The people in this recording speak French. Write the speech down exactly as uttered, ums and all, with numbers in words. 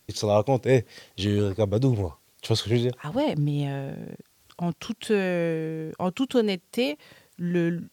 Et tu te rends compte, hey, j'ai eu Kabadou, moi. Tu vois ce que je veux dire? Ah ouais, mais euh, en, toute, euh, en toute honnêteté, le,